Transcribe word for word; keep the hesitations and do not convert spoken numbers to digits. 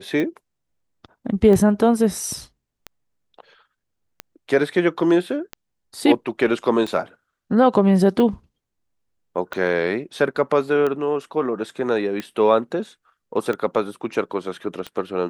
Sí, Empieza entonces. ¿quieres que yo comience o Sí, tú quieres comenzar? no, comienza tú. Ok, ser capaz de ver nuevos colores que nadie ha visto antes o ser capaz de escuchar cosas que otras personas